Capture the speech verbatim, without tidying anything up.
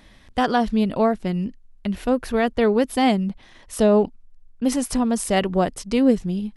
That left me an orphan, and folks were at their wits' end, so Missus Thomas said what to do with me.